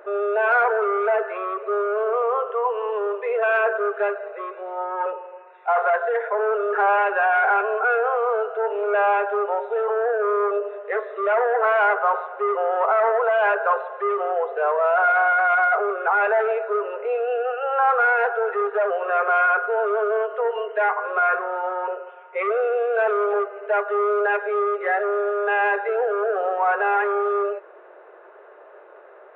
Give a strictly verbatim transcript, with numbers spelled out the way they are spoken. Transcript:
النار التي كنتم بها تكذبون أفسحر هذا أم أنتم لا تبصرون اصلوها فاصبروا أو لا تصبروا سواء عليكم إنما تجزون ما كنتم تعملون إن المتقين في جنات ونعيم